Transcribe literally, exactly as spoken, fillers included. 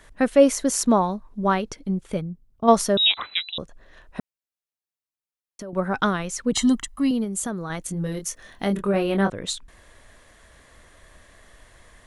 Her face was small, white, and thin. Also, so were her eyes, which looked green in some lights and moods, and gray in others.